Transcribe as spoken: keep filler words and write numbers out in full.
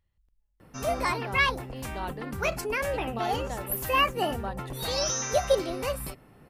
You got it right. Which number is seven? See, you can do this.